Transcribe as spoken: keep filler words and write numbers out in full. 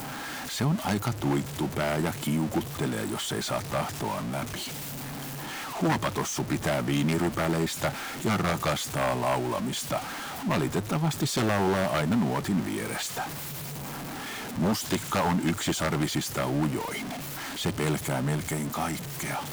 Se on aika tuittupää ja kiukuttelee, jos ei saa tahtoaan läpi. Huopatossu pitää viinirypäleistä ja rakastaa laulamista. Valitettavasti se laulaa aina nuotin vierestä. Mustikka on yksisarvisista ujoin. Se pelkää melkein kaikkea.